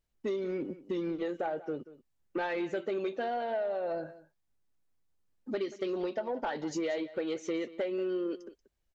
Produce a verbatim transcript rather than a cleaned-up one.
Sim, sim, exato. Mas eu tenho muita. Por isso, tenho muita vontade de ir aí conhecer. Tem.